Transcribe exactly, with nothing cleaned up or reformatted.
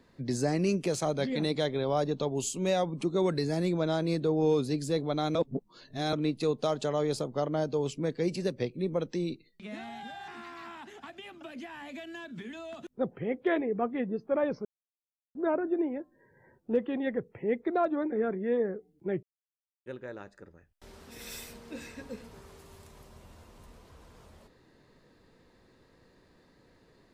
Designing के साथ रखने का एक रिवाज है, तो अब उसमें अब चूंकि वो डिजाइनिंग बनानी है तो वो जिग जैग बनाना और नीचे उतार चढ़ाव ये सब करना है, तो उसमें कई चीजें फेंकनी पड़ती। अभी मजा आएगा ना भिड़ो। फेंक के नहीं, बाकी जिस तरह ये में हर्ज नहीं है, लेकिन ये कि फेंकना जो है ना यार, ये नहीं। गल का इलाज करवाए।